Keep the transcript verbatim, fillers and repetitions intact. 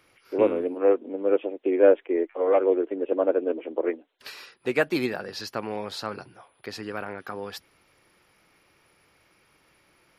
y bueno, y de numerosas actividades que a lo largo del fin de semana tendremos en Porriño. ¿De qué actividades estamos hablando que se llevarán a cabo este?